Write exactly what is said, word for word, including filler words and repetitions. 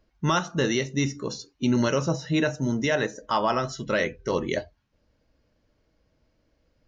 Más de diez discos y numerosas giras mundiales avalan su trayectoria.